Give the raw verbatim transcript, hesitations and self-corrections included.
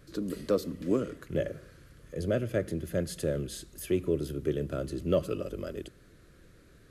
It doesn't work. No. As a matter of fact, in defence terms, three quarters of a billion pounds is not a lot of money.